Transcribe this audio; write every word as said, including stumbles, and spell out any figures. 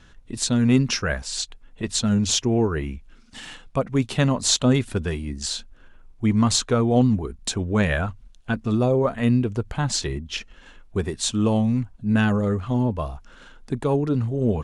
its own interest, its own story. But we cannot stay for these. We must go onward to where, at the lower end of the passage, with its long, narrow harbour, the Golden Horn